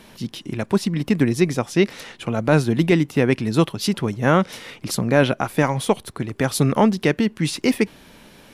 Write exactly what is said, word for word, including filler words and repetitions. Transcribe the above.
et la possibilité de les exercer sur la base de l'égalité avec les autres citoyens. Il s'engage à faire en sorte que les personnes handicapées puissent effectuer